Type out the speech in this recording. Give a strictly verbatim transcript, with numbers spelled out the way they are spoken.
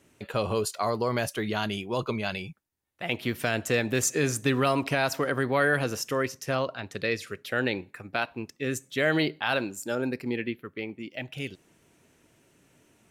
co-host, our lore master, Yanni. Welcome, Yanni. Thank you, Phantom. This is the Realmcast, where every warrior has a story to tell, and today's returning combatant is Jeremy Adams, known in the community for being the M K.